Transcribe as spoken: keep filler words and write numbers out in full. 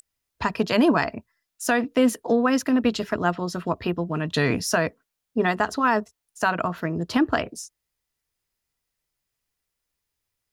package anyway. So there's always going to be different levels of what people want to do. So, you know, that's why I've started offering the templates.